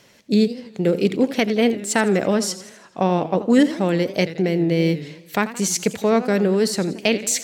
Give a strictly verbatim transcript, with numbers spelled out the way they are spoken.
i et ukendt land sammen med os, og, og udholde, at man øh, faktisk skal prøve at gøre noget, som alt